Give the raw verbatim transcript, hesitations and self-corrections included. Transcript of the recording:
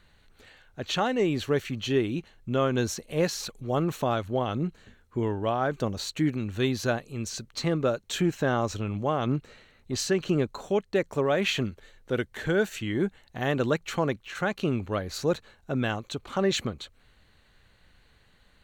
A Chinese refugee known as S one five one, who arrived on a student visa in September two thousand one, is seeking a court declaration that a curfew and electronic tracking bracelet amount to punishment.